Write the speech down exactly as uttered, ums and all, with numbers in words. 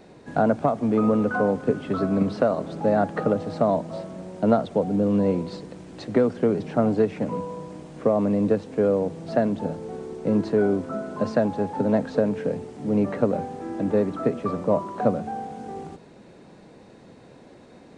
And apart from being wonderful pictures in themselves, they add colour to salts, and that's what the mill needs to go through its transition from an industrial centre into a centre for the next century. We need colour, and David's pictures have got colour.